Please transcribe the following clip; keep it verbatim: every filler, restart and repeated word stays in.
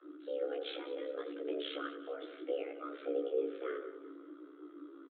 Hugh Chestnut must have been shot or speared while sitting in his saddle.